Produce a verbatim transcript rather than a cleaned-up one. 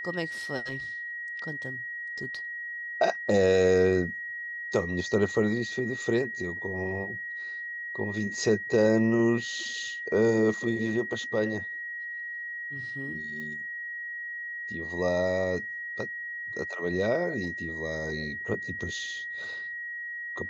Como é que foi? Conta-me tudo. Eh, então, a minha história fora disto foi diferente. Eu, com, com vinte e sete anos, eh, fui viver para a Espanha Uhum. e estive lá pá, a trabalhar e estive lá e pronto, e depois